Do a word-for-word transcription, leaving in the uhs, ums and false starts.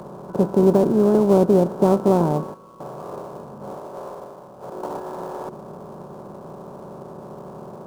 to see that you are worthy of self-love.